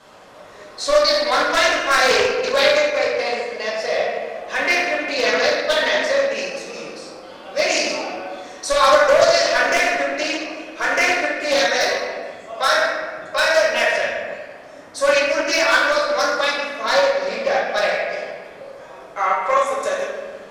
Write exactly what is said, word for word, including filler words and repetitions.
So this one point five divided by ten napsat, one hundred fifty milliliters per napsat beans we use. Very easy. So our dose is one hundred fifty milliliters per, per napsat. So it would be almost one point five liter per hectare. Uh, Professor